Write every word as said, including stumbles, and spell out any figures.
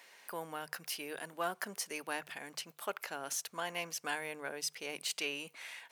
Warm welcome to you and welcome to the Aware Parenting Podcast. My name's Marion Rose, PhD,